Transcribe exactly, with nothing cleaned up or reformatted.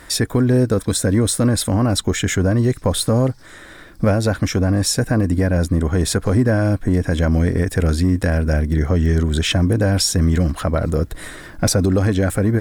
رئیس کل دادگستری استان اصفهان از کشته شدن یک پاسدار و زخمی شدن سه تن دیگر از نیروهای سپاهی در پی تجمع اعتراضی در درگیری‌های روز شنبه در سمیرم خبر داد. اسدالله جعفری